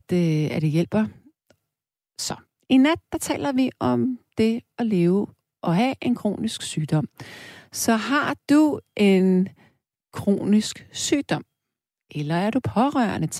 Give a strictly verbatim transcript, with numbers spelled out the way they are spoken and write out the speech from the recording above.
det, at det hjælper. Så i nat, der taler vi om det at leve og have en kronisk sygdom. Så har du en kronisk sygdom, eller er du pårørende til